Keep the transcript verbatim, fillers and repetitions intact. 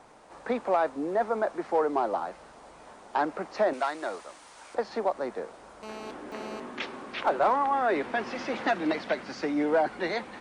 people I've never met before in my life and pretend I know them. Let's see what they do. Hello, how are you? Fancy seeing? I didn't expect to see you around here.